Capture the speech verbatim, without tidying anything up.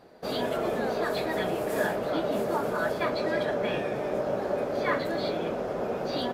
请下车的旅客提前做好下车准备。下车时，请。